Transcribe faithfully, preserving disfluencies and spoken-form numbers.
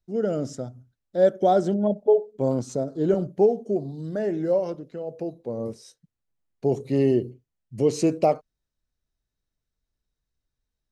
Segurança. É quase uma poupança. Ele é um pouco melhor do que uma poupança, porque você está